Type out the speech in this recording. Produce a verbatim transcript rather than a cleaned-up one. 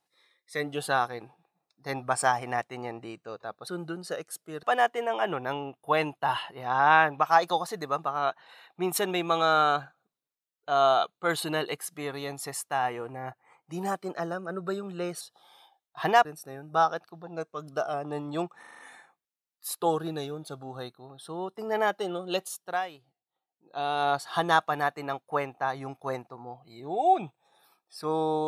send nyo sa akin. Then, basahin natin yan dito. Tapos, sundun sa experience. Pa natin ng, ano, ng kwenta. Yan. Baka ikaw kasi, di ba? Baka, minsan may mga uh, personal experiences tayo na di natin alam. Ano ba yung less? Hanap na yun. Bakit ko ba napagdaanan yung story na yun sa buhay ko? So, tingnan natin, no? Let's try. Uh, hanapan natin ng kwenta yung kwento mo. Yun. So,